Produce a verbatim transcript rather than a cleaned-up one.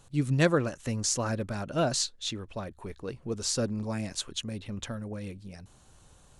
"You've never let things slide about us," she replied quickly, with a sudden glance which made him turn away again.